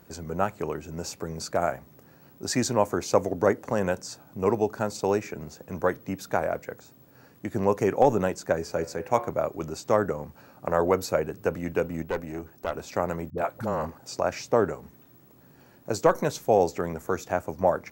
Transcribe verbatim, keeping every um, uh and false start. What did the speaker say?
and binoculars in this spring sky. The season offers several bright planets, notable constellations, and bright deep sky objects. You can locate all the night sky sites I talk about with the Stardome on our website at w w w dot astronomy dot com slash stardome. As darkness falls during the first half of March,